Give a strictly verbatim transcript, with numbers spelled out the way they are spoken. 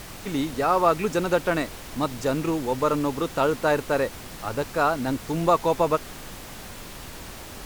ಇಲ್ಲಿ ಯಾವಾಗ್ಲೂ ಜನದಟ್ಟಣೆ ಮತ್ ಜನ್ರು ಒಬ್ಬರನ್ನೊಬ್ರು ತಳ್ತಾ ಇರ್ತಾರೆ. ಅದಕ್ಕ ನಂಗ್ ತುಂಬಾ ಕೋಪ ಬರ್